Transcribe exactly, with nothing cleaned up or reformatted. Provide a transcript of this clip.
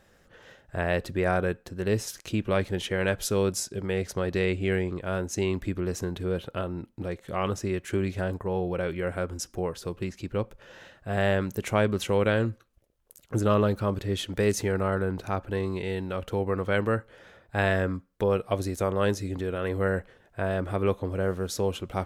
uh, to be added to the list. Keep liking and sharing episodes. It makes my day hearing and seeing people listening to it, and like honestly it truly can't grow without your help and support, so please keep it up. Um, the Tribal Throwdown is an online competition based here in Ireland, happening in October, November, um, but obviously it's online, so you can do it anywhere. Um, have a look on whatever social platform